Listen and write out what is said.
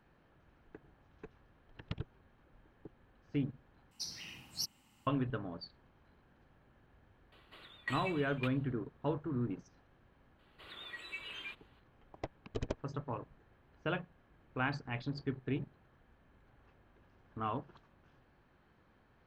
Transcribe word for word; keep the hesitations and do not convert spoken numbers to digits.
C. Along with the mouse. Now we are going to do how to do this. First of all, select Flash ActionScript three. Now